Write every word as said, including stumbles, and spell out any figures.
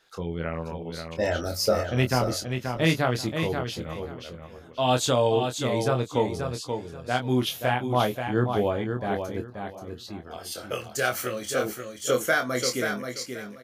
COVID. I don't know. Damn, that sucks. Anytime we, anytime, anytime we see COVID, you know. Uh, so, uh, so yeah, he's on the COVID. He's on the COVID. That moves Fat Mike, your boy, back to the back to the receiver. So definitely, definitely. So Fat Mike's getting.